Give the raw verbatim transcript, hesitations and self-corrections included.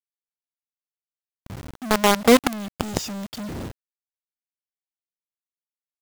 Новогодние песенки.